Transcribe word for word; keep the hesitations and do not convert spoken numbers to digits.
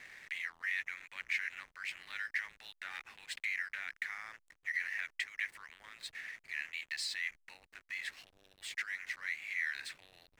be a random bunch of numbers and letter jumble dot hostgator dot com. You're going to have two different ones. You're going to need to save both of these whole strings right here, this whole